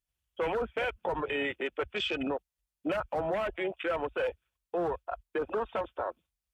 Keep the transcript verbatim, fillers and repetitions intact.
So almost said come a, a petition no. Now on what you say, oh, there's no substance.